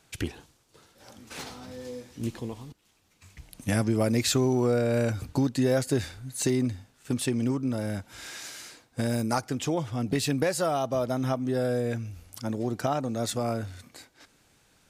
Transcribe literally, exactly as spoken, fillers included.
Spiel. Mikro noch an? Ja, vi var ikke så uh, gut die erste zehn, fünfzehn Minuten. Uh, uh, nach dem Tor war ein bisschen besser, aber dann haben wir uh, eine rote Karte und das war